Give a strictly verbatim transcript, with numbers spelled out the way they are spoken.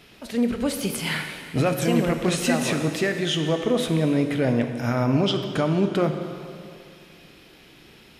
Завтра не пропустите. Завтра Тему не пропустите. Вот я вижу вопрос у меня на экране. А может кому-то